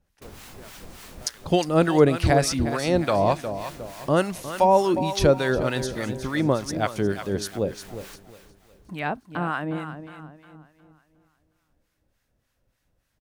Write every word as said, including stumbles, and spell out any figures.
Colton Underwood and Cassie Randolph unfollow each other on Instagram three months after their split. Yep. Uh, I mean,